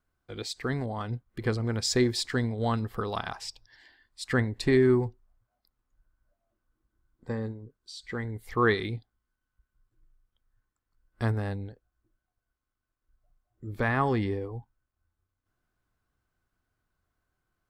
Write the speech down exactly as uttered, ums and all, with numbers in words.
a string one, because I'm going to save string one for last. String two, then string three, and then value